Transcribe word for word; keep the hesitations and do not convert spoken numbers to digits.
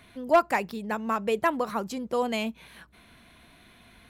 我家己若嘛袂当无孝敬岛呢。